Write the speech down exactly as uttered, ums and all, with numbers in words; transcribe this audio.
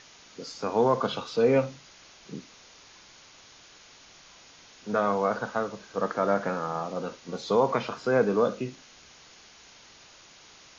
بس هو كشخصية. لا، هو آخر حاجة كنت اتفرجت عليها كان على ده، بس هو كشخصية دلوقتي